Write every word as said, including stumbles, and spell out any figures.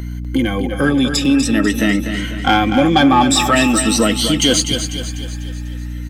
you know, early teens and everything, um, one of my mom's friends was like, he just